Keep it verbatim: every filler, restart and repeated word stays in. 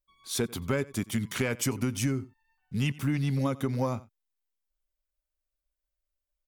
Cette bête est une créature de Dieu, ni plus ni moins que moi.